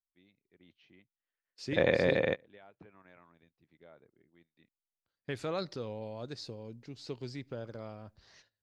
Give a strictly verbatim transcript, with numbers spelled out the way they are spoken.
ricci, sì, e sì. Le altre non erano identificate, quindi... E fra l'altro adesso, giusto così per,